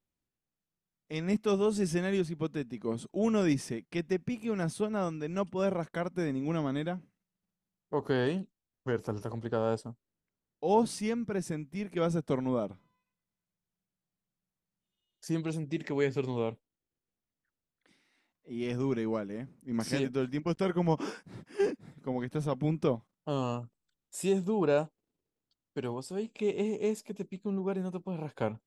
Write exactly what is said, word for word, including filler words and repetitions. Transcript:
En estos dos escenarios hipotéticos, uno dice que te pique una zona donde no podés rascarte de ninguna manera, Ok. Berta, está complicada esa. o siempre sentir que vas a estornudar. Siempre sentir que voy a estornudar. Y es dura igual, ¿eh? Imagínate Sí. todo el tiempo estar como, como que estás a punto. Ah, sí es dura, pero vos sabéis que es, es que te pica un lugar y no te puedes rascar.